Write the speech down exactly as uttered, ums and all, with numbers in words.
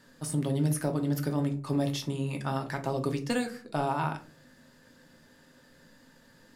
som do Nemecka, lebo Nemecko je veľmi komerčný uh, katalógový trh a